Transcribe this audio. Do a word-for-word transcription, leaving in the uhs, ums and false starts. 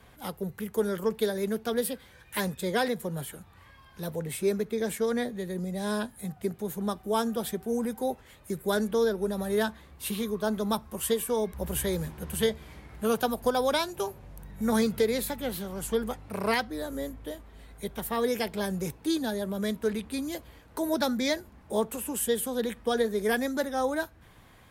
a cumplir con el rol que la ley no establece, a entregar la información. La Policía de Investigaciones determinará en tiempo y forma cuándo hace público y cuándo de alguna manera sigue ejecutando más procesos o, o procedimientos. Entonces, nosotros estamos colaborando, nos interesa que se resuelva rápidamente esta fábrica clandestina de armamento en Liquiñe, como también otros sucesos delictuales de gran envergadura